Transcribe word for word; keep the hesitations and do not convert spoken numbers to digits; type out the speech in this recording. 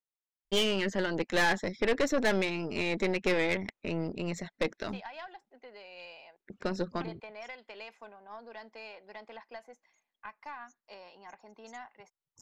en el salón de clases. Creo que eso también eh, tiene que ver en, en ese aspecto. Sí, ahí hablas de, de, con sus de tener el teléfono, ¿no? Durante, durante las clases. Acá, eh, en Argentina,